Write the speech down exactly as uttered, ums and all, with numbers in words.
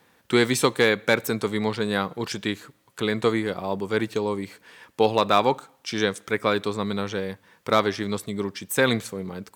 Tu je vysoké percento vymoženia určitých klientových alebo veriteľových pohľadávok, čiže v preklade to znamená, že práve živnostník ručí celým svojim majetkom.